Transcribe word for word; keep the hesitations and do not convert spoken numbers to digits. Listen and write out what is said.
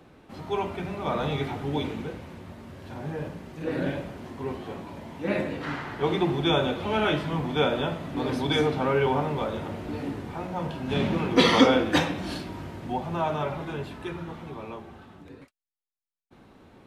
부끄럽게 생각 안 하니? 이게 다 보고 있는데? 잘해. 네. 부끄럽지 않게. 네. 여기도 무대 아니야? 카메라 있으면 무대 아니야? 너네 무대에서 잘하려고 하는 거 아니야? 네. 항상 긴장의 끈을 놓지 말아야지. 뭐 하나하나를 하든 쉽게 생각하지 말라고.